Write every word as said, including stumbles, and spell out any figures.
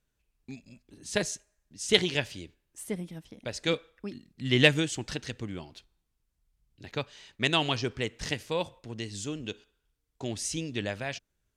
Ça, c'est sérigraphié. Sérigraphié. Parce que oui. les laveuses sont très, très polluantes. D'accord ? Maintenant, moi, je plaide très fort pour des zones de consigne de lavage